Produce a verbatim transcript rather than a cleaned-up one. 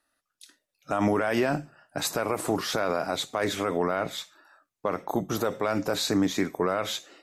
La muralla està reforçada a espais regulars per cubs de plantes semicirculars